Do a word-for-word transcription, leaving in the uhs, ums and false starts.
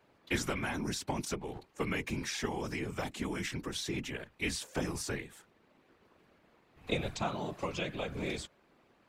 is the man responsible for making sure the evacuation procedure is fail-safe. In a tunnel project like this,